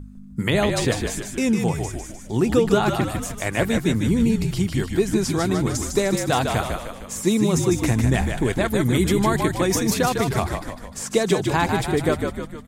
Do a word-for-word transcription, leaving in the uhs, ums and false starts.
Mail checks, invoices, legal documents, and everything you need to keep your business running with Stamps dot com. Seamlessly connect with every major marketplace and shopping cart. Schedule package pickup.